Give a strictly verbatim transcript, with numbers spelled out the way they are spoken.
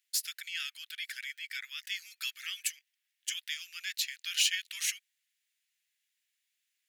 પુસ્તકની આગોતરી ખરીદી કરવાથી હું ગભરાઉં છું. જો તેઓ મને છેતરશે તો શું?